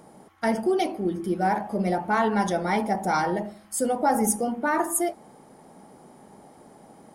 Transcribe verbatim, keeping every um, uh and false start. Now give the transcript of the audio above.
Alcune cultivar, come la palma Jamaica Tall, sono quasi scomparse